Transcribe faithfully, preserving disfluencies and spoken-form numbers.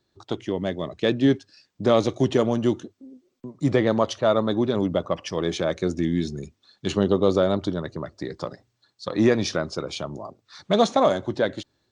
tök jól megvannak együtt, de az a kutya mondjuk idegen macskára meg ugyanúgy bekapcsol és elkezdi űzni, és mondjuk a gazdája nem tudja neki megtiltani. Szóval ilyen is rendszeresen van. Meg aztán olyan kutyák is